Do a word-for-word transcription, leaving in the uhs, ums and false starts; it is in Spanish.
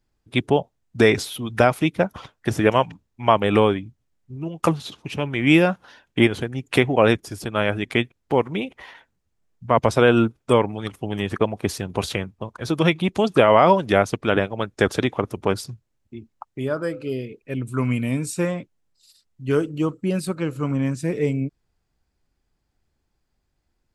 equipo de Sudáfrica que se llama Mamelodi. Nunca los he escuchado en mi vida y no sé ni qué jugadores existen ahí, así que por mí va a pasar el Dortmund y el Fluminense como que cien por ciento. Esos dos equipos de abajo ya se pelearían como el tercer y cuarto puesto. Sí. Fíjate que el Fluminense, yo, yo pienso que el Fluminense en